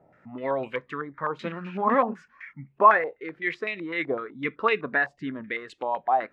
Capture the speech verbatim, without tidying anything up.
moral victory person in the world. But if you're San Diego, you played the best team in baseball by a